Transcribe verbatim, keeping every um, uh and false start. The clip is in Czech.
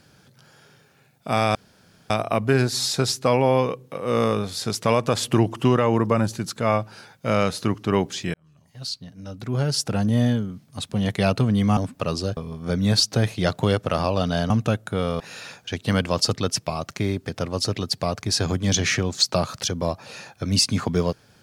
A, a aby se, stalo, se stala ta struktura urbanistická strukturou příjemnou. Jasně. Na druhé straně, aspoň jak já to vnímám v Praze, ve městech, jako je Praha, ale nejenom, tak řekněme dvacet let zpátky, dvacet pět let zpátky se hodně řešil vztah třeba místních obyvatel